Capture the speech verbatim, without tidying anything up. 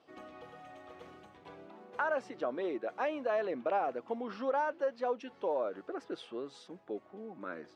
Aracide Almeida ainda é lembrada como jurada de auditório pelas pessoas um pouco mais